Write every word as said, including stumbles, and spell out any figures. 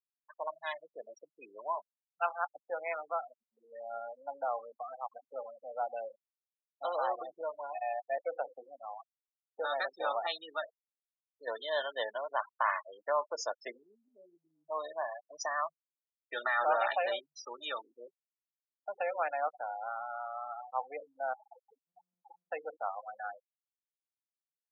Có năm hai mới chuyển đến Xuân Thủy đúng không? Năm hai trường em là vậy. Thì uh, năm đầu thì bọn em học tại trường nó ra đời. Ờ, ờ bình thường mà cái cơ sở chính của nó. À, các trường hay như vậy. Kiểu như là nó để nó giảm tải cho cơ sở chính thôi mà không sao. Trường nào giờ anh thấy số nhiều như thế? Tôi thấy ngoài này có cả học viện xây cơ sở ở ngoài này.